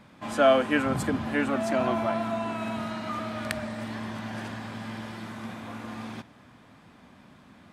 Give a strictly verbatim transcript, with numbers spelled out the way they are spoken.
So here's what it's gonna here's what it's gonna look like.